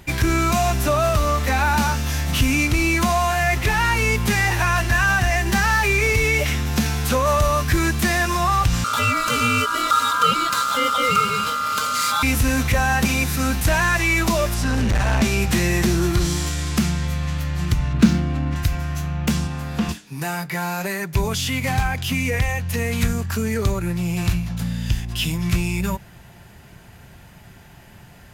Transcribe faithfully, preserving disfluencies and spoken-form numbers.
音が君を描いて離れない遠くても静かに二人をつないでる流れ星が消えてゆく夜に君の